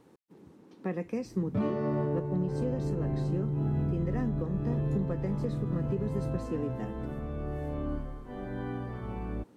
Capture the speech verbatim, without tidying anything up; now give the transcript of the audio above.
Per aquest motiu, la Comissió de Selecció tindrà en compte competències formatives d'especialitat.